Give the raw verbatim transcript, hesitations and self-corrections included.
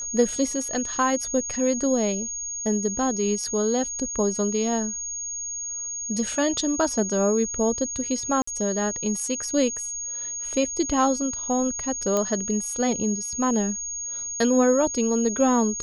The fleeces and hides were carried away, and the bodies were left to poison the air. The French ambassador reported to his master that in six weeks fifty thousand horned cattle had been slain in this manner, and were rotting on the ground